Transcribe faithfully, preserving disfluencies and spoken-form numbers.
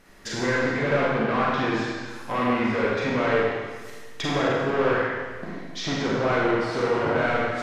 So we're going to cut out the notches on these uh, two by two by four sheets of plywood. So we'll have